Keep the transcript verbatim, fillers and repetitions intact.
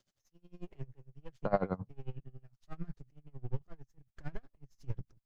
Sí, entendía que Claro. eh, la fama que tiene Europa de ser cara es cierto.